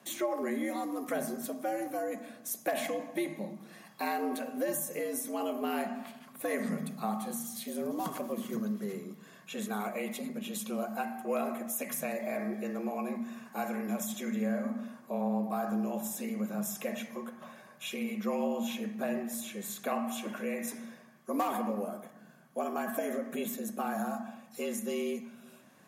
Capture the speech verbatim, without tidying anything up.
Extraordinary, you are in the presence of very, very special people. And this is one of my favourite artists. She's a remarkable human being. She's now eighty, but she's still at work at six a.m. in the morning, either in her studio or by the North Sea with her sketchbook. She draws, she paints, she sculpts, she creates remarkable work. One of my favourite pieces by her is the